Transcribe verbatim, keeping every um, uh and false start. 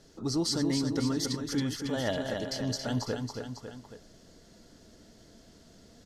Was also was named also the most improved player at the team's banquet. banquet.